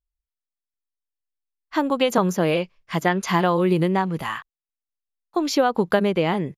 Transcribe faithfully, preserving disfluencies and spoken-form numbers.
한국의 정서에 가장 잘 어울리는 나무다. 홍시와 곶감에 대한